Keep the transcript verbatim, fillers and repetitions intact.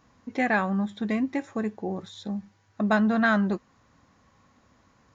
Diventerà uno studente fuori corso, abbandonando